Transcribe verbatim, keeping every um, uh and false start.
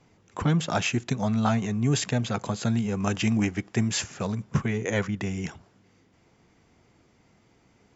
Crimes are shifting online and new scams are constantly emerging with victims falling prey every day.